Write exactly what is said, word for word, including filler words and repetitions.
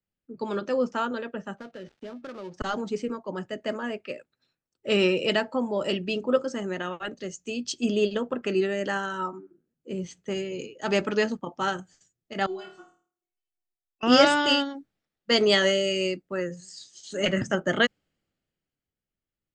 como no te gustaba, no le prestaste atención, pero me gustaba muchísimo como este tema de que eh, era como el vínculo que se generaba entre Stitch y Lilo, porque Lilo era, este, había perdido a sus papás, era huérfano. Y Stitch Ah, venía de, pues, era extraterrestre.